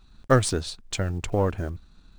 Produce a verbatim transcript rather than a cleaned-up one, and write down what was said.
Ursus turned toward him.